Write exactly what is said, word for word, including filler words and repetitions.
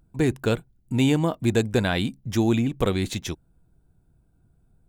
അംബേദ്കർ നിയമ വിദഗ്ധനായി ജോലിയിൽ പ്രവേശിച്ചു.